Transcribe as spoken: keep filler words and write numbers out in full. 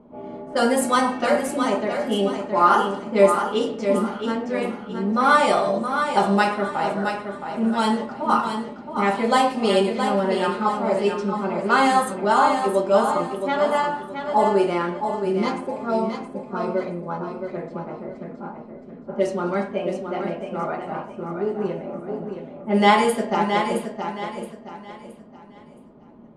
So in this one thirteen by thirteen cloth, there's eighteen hundred miles of microfiber in one cloth. Now, if you're like me and you kind of want to know how far is eighteen hundred miles, well, it will go from Canada all the way down, all the way down Mexico, Mexico fiber in one thirteen by thirteen cloth. But there's one more thing that makes Norway absolutely amazing, and that is the fact that is the fact that is the fact that is